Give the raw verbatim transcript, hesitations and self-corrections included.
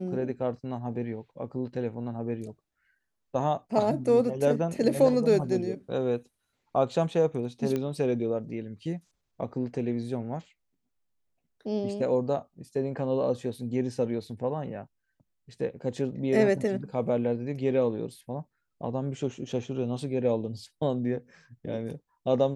Kredi kartından haberi yok. Akıllı telefondan haberi yok. Daha Ha doğru. Te- nelerden telefonla da nelerden haberi ödeniyor. yok. Evet. Akşam şey yapıyorlar. Hiç. Televizyon seyrediyorlar diyelim ki. Akıllı televizyon var. İşte Hmm. orada istediğin kanalı açıyorsun, geri sarıyorsun falan ya. İşte kaçır bir yerden Evet evet. kaçırdık haberlerde diyor, geri alıyoruz falan. Adam bir şaş- şaşırıyor. Nasıl geri aldınız falan diye. Yani adam